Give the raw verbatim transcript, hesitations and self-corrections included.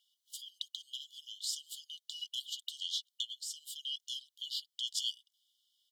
ফন্টটার নাম হলো Symphony two একশো তিরিশ এবং সিম্ফনি এল দুইশো টি জি।